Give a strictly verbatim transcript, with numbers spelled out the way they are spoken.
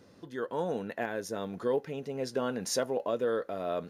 your own, as um, Girl Painting has done and several other um,